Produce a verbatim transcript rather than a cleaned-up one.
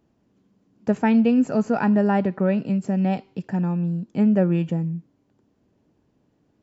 the findings also underlie the growing Internet economy in the region